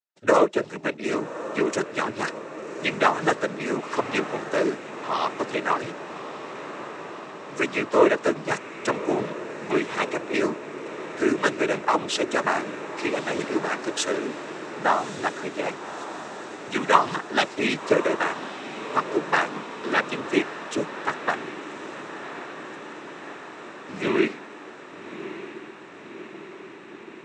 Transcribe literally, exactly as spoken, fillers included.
Đó chẳng phải tình yêu, dù rất nhỏ nhặt, nhưng đó là tình yêu không nhiều ngôn từ họ có thể nói. Vì như tôi đã từng nhắc trong cuốn mười hai cách yêu, thứ mà người đàn ông sẽ cho bạn khi anh ấy yêu bạn thực sự, đó là thời gian. Dù đó là khi chờ đợi bạn, hoặc cùng bạn làm những việc trước mặt bạn. Người